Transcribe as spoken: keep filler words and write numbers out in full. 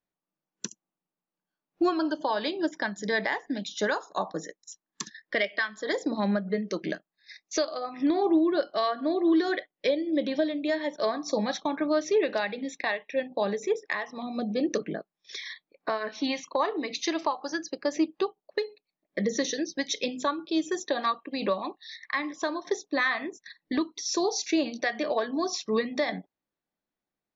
Who among the following was considered as mixture of opposites? Correct answer is Muhammad bin Tughlaq. So uh, no, rule, uh, no ruler in medieval India has earned so much controversy regarding his character and policies as Muhammad bin Tughlaq. Uh, he is called mixture of opposites because he took quick decisions which in some cases turn out to be wrong, and some of his plans looked so strange that they almost ruined them.